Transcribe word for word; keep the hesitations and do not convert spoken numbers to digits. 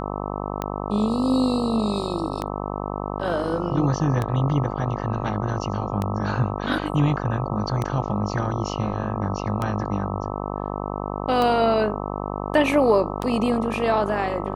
咦，呃，如果是人民币的话，你可能买不了几套房子，因为可能广州一套房就要一千两千万这个样子。呃，但是我不一定就是要在就